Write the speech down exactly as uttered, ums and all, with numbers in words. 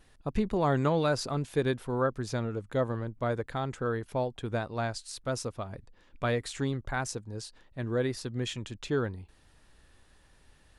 A people are no less unfitted for representative government by the contrary fault to that last specified, by extreme passiveness and ready submission to tyranny.